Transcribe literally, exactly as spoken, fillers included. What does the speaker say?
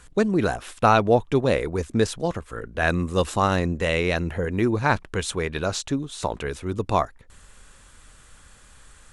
When we left, I walked away with Miss Waterford, and the fine day and her new hat persuaded us to saunter through the park.